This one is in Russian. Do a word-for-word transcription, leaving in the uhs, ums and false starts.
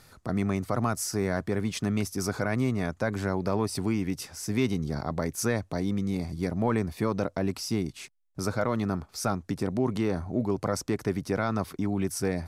Помимо информации о первичном месте захоронения, также удалось выявить сведения о бойце по имени Ермолин Федор Алексеевич, захороненном в Санкт-Петербурге, угол проспекта Ветеранов и улицы